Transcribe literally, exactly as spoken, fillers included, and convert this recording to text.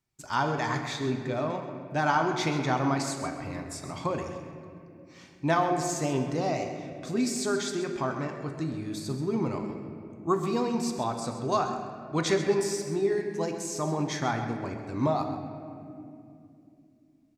I would actually go that I would change out of my sweatpants and a hoodie. Now on the same day, police searched the apartment with the use of luminol, revealing spots of blood, which had been smeared like someone tried to wipe them up.